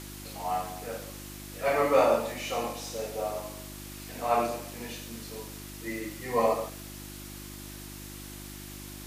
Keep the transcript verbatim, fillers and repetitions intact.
Smile. Yeah. Yeah. I remember Duchamp said, um, an art isn't finished until the viewer